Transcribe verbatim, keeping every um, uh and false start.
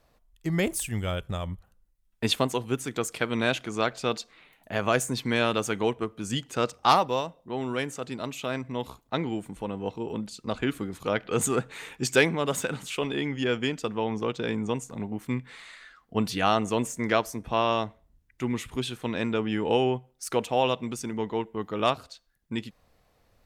im Mainstream gehalten haben. Ich fand's auch witzig, dass Kevin Nash gesagt hat, er weiß nicht mehr, dass er Goldberg besiegt hat, aber Roman Reigns hat ihn anscheinend noch angerufen vor einer Woche und nach Hilfe gefragt. Also ich denke mal, dass er das schon irgendwie erwähnt hat. Warum sollte er ihn sonst anrufen? Und ja, ansonsten gab es ein paar dumme Sprüche von N W O. Scott Hall hat ein bisschen über Goldberg gelacht. Nikki